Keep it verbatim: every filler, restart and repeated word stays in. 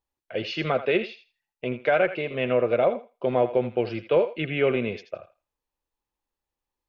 Així mateix, encara que menor grau, com a compositor i violinista.